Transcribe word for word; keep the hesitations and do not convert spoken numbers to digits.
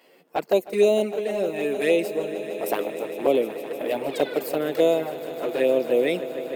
Harta actividad en realidad de béisbol, o sea, no, voleibol. Había muchas personas acá, alrededor de veinte.